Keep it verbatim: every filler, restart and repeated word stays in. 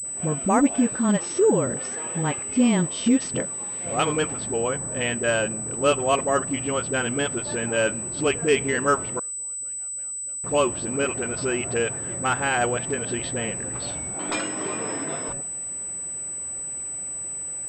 for barbecue connoisseurs like Tim Schuster. Well, I'm a Memphis boy, and uh, love a lot of barbecue joints down in Memphis, and uh, Slick Pig here in Murfreesboro is the only thing I found to come close in Middle Tennessee to my high West Tennessee standards.